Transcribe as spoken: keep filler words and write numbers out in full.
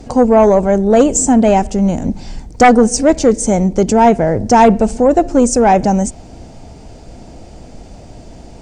rollover late Sunday afternoon. Douglas Richardson, the driver, died before the police arrived on the scene.